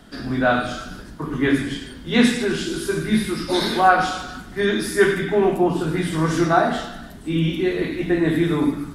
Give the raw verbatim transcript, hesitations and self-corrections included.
comunidades portuguesas. E estes serviços consulares que se articulam com os serviços regionais, e aqui tem havido